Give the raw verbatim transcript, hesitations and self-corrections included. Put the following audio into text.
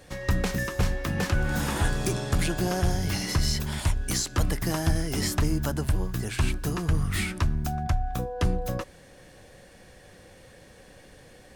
И обжигаясь, и спотыкаясь, ты подводишь душ.